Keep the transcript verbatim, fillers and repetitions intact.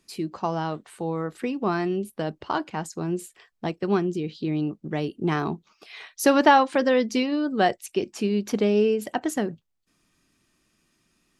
to call out for free ones, the podcast ones, like the ones you're hearing right now. So without further ado, let's get to today's episode.